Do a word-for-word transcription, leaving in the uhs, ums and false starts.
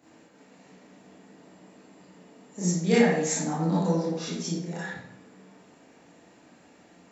сбер алиса намного лучше тебя